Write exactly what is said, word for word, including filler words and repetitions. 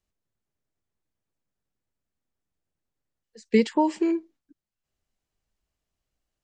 Ist Beethoven?